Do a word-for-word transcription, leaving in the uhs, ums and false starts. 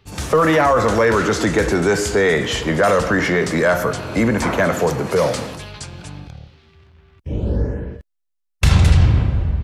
thirty hours of labor just to get to this stage. You've got to appreciate the effort, even if you can't afford the bill.